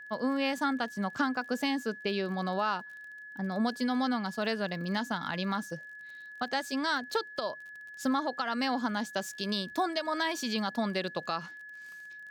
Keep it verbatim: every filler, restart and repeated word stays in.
運営さんたちの感覚センスっていうものはあのお持ちのものがそれぞれ皆さんあります。私がちょっとスマホから目を離した隙にとんでもない指示が飛んでるとか、